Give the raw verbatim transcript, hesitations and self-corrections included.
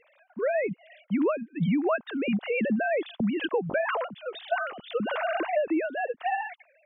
Great! You want, you want to maintain a nice musical balance of sounds so that I have the other attack.